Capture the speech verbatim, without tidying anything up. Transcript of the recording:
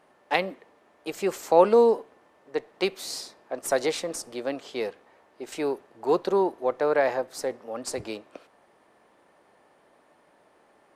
And if you follow the tips and suggestions given here, if you go through whatever I have said once again,